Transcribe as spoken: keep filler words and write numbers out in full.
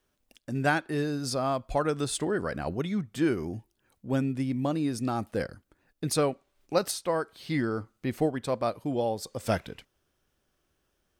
And that is uh, part of the story right now. What do you do when the money is not there? And so let's start here before we talk about who all is affected.